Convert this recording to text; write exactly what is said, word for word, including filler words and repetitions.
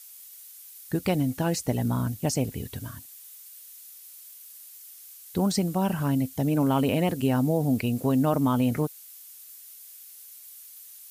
Kykenen taistelemaan ja selviytymään. Tunsin varhain, että minulla oli energiaa muuhunkin kuin normaaliin rutiiniin.